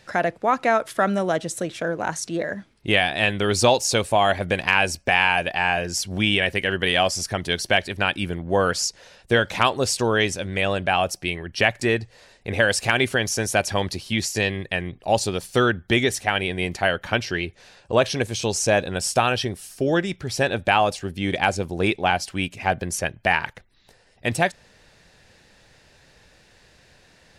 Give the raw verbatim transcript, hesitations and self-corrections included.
democratic walkout from the legislature last year. Yeah, and the results so far have been as bad as we, and I think everybody else has come to expect, if not even worse. There are countless stories of mail-in ballots being rejected. In Harris County, for instance, that's home to Houston and also the third biggest county in the entire country. Election officials said an astonishing forty percent of ballots reviewed as of late last week had been sent back. And Texas